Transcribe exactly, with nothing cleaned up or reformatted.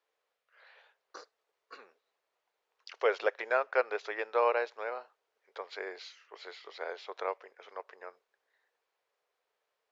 Pues la clínica donde estoy yendo ahora es nueva, entonces, pues es, o sea, es otra opinión, es una opinión